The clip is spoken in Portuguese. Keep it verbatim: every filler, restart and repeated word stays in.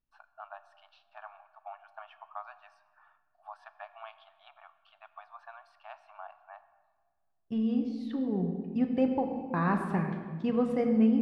andar de skate era muito bom justamente por causa disso. Você pega um equilíbrio que depois você não esquece mais, né? Isso! E o tempo passa que você nem